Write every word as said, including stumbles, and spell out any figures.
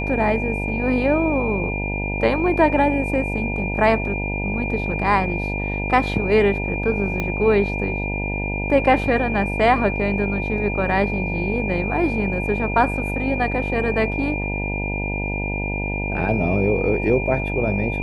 naturais, assim. O Rio tem muito a agradecer, sim. Tem praia para muitos lugares, cachoeiras para todos os gostos. Tem cachoeira na serra, que eu ainda não tive coragem de ir, né? Imagina, se eu já passo frio na cachoeira daqui. Ah, não, eu, eu, eu particularmente